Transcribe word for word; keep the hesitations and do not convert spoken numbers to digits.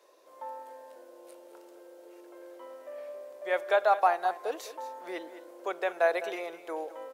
We have cut our pineapples. We'll put them directly into